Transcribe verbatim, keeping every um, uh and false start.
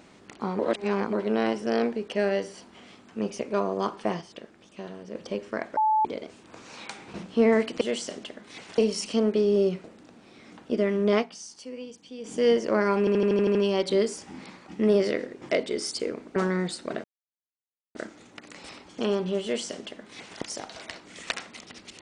Um, we're going to organize them because it makes it go a lot faster, because it would take forever if you did it. Here is your center. These can be either next to these pieces or on the, the edges. And these are edges too, corners, whatever. And here's your center. So